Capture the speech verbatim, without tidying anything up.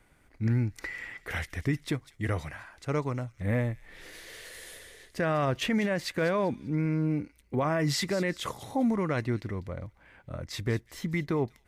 음, 그럴 때도 있죠. 이러거나 저러거나. 예. 자, 최민아 씨가요. 음, 와, 이 시간에 처음으로 라디오 들어봐요. 어, 집에 티비도